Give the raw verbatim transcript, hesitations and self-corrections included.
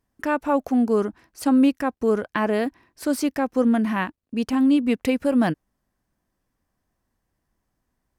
का फावखुंगुर शम्मी कापुर आरो शशि कापुरमोनहा बिथांनि बिबथैफोरमोन।